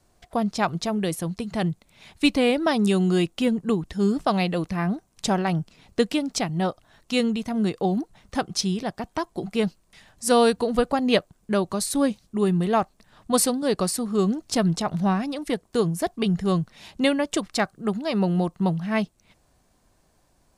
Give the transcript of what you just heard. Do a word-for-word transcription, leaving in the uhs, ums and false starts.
quan trọng trong đời sống tinh thần. Vì thế mà nhiều người kiêng đủ thứ vào ngày đầu tháng cho lành, từ kiêng trả nợ, kiêng đi thăm người ốm, thậm chí là cắt tóc cũng kiêng. Rồi cũng với quan niệm đầu có xuôi, đuôi mới lọt, một số người có xu hướng trầm trọng hóa những việc tưởng rất bình thường nếu nó trục trặc đúng ngày mồng một, mồng hai.